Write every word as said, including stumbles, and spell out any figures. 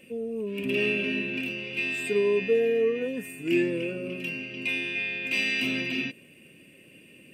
Strawberry field.